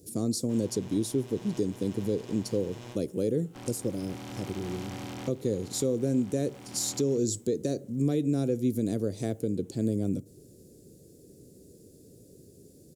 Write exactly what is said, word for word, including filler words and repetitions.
found someone that's abusive, but you didn't think of it until, like, later? That's what I had to do. Okay, so then that still is... Ba- that might not have even ever happened depending on the